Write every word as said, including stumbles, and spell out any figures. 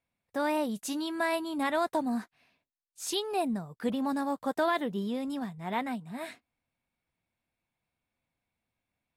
とえ一人前になろうとも、新年の贈り物を断る理由にはならないな。